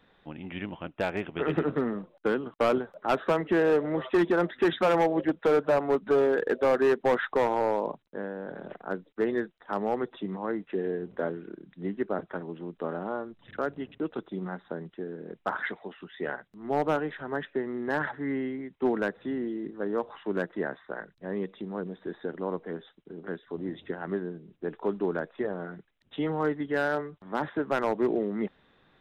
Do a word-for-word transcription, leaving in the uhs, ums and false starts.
اینجوری میخوایم دقیق بدونیم. بله اصلا که مشکلی که تو کشور ما وجود داره در مورد اداره باشگاه‌ها، از بین تمام تیم‌هایی که در لیگ برتر حضور دارند شاید یک دو تا تیم هستن که بخش خصوصی هستن، ما بقیش همش به نحوی دولتی و یا خصولتی هستن. یعنی تیم‌های مثل استقلال و پرسپولیس که همه بالکل دولتی هستن، تیم‌های دیگه هم واسه منابع عمومی